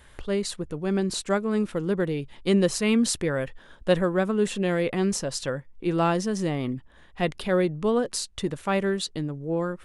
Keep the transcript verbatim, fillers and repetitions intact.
place with the women struggling for liberty in the same spirit that her revolutionary ancestor, Eliza Zane, had carried bullets to the fighters in the war